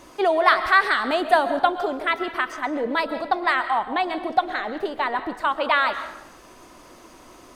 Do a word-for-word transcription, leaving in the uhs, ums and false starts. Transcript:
ไม่รู้ล่ะถ้าหาไม่เจอคุณต้องคืนค่าที่พักฉันหรือไม่คุณก็ต้องลาออกไม่งั้นคุณต้องหาวิธีการรับผิดชอบให้ได้